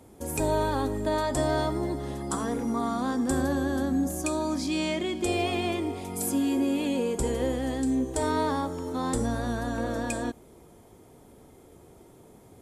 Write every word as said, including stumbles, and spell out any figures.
Сақтадым арманым сол жерден, сен едің тапқаным.